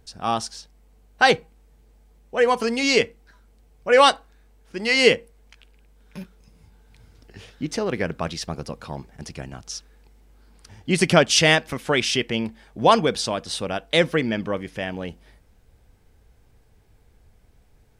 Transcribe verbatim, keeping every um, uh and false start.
asks, "Hey, what do you want for the new year? What do you want for the new year?" You tell her to go to budgie smuggler dot com and to go nuts. Use the code CHAMP for free shipping. One website to sort out every member of your family.